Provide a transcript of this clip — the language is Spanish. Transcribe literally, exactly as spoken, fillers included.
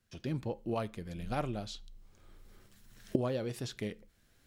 su tiempo, o hay que delegarlas, o hay a veces que